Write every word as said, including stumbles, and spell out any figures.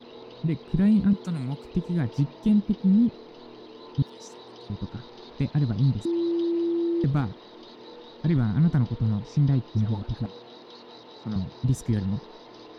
で、クライアントの目的が実験的にインスタとかであればいいんです。でば、あるいはあなたのことの信頼値の方が高い。そのリスクよりも。